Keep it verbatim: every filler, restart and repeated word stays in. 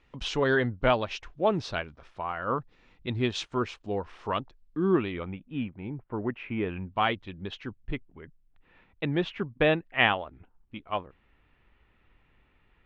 Sawyer embellished one side of the fire in his first-floor front early on the evening for which he had invited Mister Pickwick and Mister Ben Allen the other.